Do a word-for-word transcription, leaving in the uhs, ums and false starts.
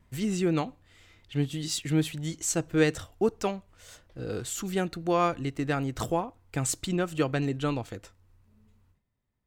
visionnant, je me suis dit, je me suis dit ça peut être autant euh, Souviens-toi l'été dernier trois qu'un spin-off d'Urban Legend en fait.